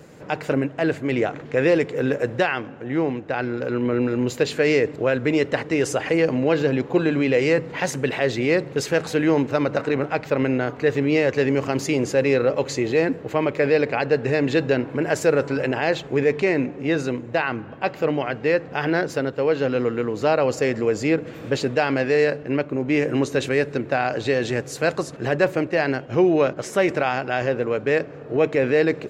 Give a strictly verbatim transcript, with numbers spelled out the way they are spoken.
أكثر من ألف مليار. كذلك الدعم اليوم تاع المستشفيات والبنية التحتية الصحية موجه لكل الولايات حسب الحاجيات. في صفاقس اليوم ثم تقريبا أكثر من ثلاثمئة ثلاثمئة وخمسين سرير أكسجين، وفما كذلك عدد هام جدا من أسرة الإنعاش. وإذا كان يلزم دعم أكثر معدات احنا سنتوجه للوزارة والسيد الوزير باش الدعم هذايا نمكنوا به المستشفيات نتاع جهة صفاقس. الهدف نتاعنا هو السيطرة على هذا الوباء وكذلك